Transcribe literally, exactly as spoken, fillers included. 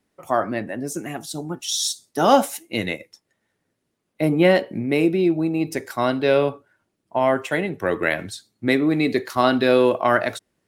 apartment that doesn't have so much stuff in it. And yet maybe we need to condo our training programs. Maybe we need to condo our exercise